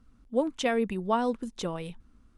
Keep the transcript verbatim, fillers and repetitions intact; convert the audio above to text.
Won't Jerry be wild with joy?